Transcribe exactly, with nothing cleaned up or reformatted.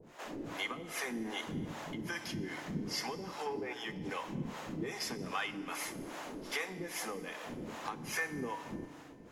にばんせんに伊豆急下田方面行きの電車が参ります。危険ですので白線の